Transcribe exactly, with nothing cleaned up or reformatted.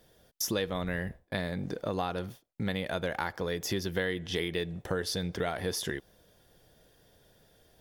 slave owner and a lot of many other accolades. He was a very jaded person throughout history.